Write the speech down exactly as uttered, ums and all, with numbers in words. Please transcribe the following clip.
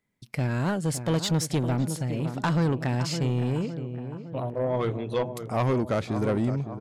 Ze společnosti OneSafe. Ahoj Lukáši. Ahoj Honzo. Ahoj Lukáši, zdravím.